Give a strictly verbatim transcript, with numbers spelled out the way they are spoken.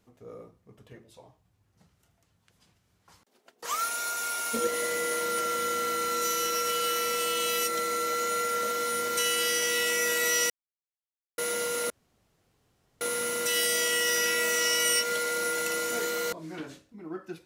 with the with the table saw. I'm gonna I'm gonna rip this